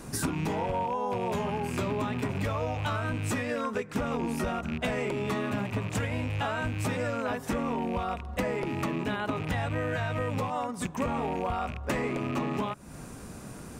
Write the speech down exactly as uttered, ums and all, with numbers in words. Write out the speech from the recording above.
some more, so I can go until they close up, ayy, and I can drink until I throw up, ayy, and I don't ever ever want to grow up, ayy.